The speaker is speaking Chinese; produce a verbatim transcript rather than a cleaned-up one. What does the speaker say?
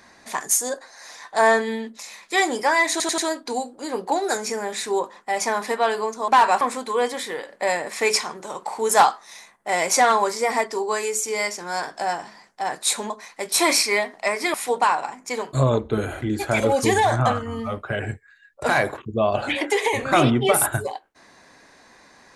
反思。嗯，就是你刚才说说说读那种功能性的书，呃，像《非暴力沟通》，爸爸这种书读了就是呃非常的枯燥。呃，像我之前还读过一些什么呃呃穷，呃确实，呃这种富爸爸这种，呃，对，理财的书我觉得啊嗯，，OK，太枯燥了，对，我看了没意思。一半。